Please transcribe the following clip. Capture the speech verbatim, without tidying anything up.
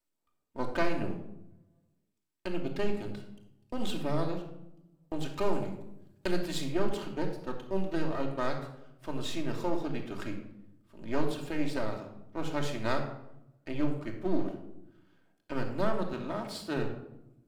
Malkainu. En dat betekent onze Vader, onze Koning. En het is een Joods gebed dat onderdeel uitmaakt van de synagoge-liturgie van de Joodse feestdagen Rosh Hashanah en Yom Kippur. En met name de laatste